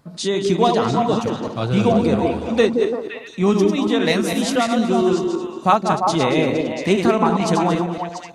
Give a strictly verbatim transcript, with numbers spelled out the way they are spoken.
이제 기고하지 않은 거죠. 맞아요. 비공개로. 근데 요즘 이제 랜셋이라는 그 과학 잡지에 데이터를 많이 제공해요.